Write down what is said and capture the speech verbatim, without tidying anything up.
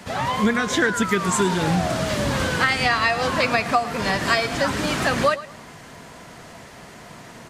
We're not sure it's a good decision. I, yeah, I will take my coconut. I just need some wood.